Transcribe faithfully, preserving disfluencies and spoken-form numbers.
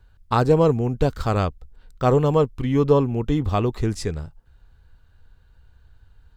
আজ আমার মনটা খারাপ কারণ আমার প্রিয় দল মোটেই ভালো খেলছে না।